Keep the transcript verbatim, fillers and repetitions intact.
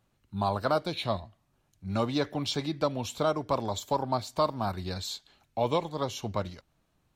Malgrat això, no havia aconseguit demostrar-ho per les formes ternàries o d'ordre superior.